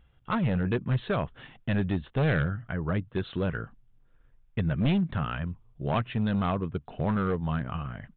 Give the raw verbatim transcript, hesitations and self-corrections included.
I entered it myself, and it is there I write this letter. In the meantime, watching them out of the corner of my eye,